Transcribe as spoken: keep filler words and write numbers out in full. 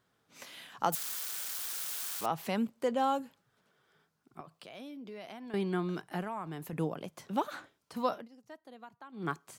Att var femte dag. Okej, du är ännu inom ramen för dåligt. Va? Du ska tvätta det vartannat